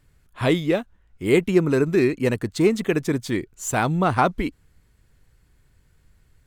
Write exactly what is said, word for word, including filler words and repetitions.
ஹய்யா! ஏடிஎம்ல இருந்து எனக்கு சேஞ்ச் கிடைச்சிருச்சு, செம்ம ஹாப்பி.